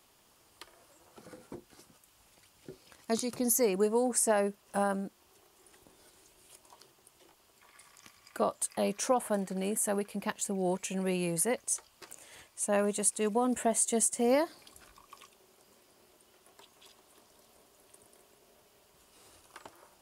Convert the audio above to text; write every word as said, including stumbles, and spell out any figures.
As you can see, we've also um, got a trough underneath so we can catch the water and reuse it. So we just do one press just here.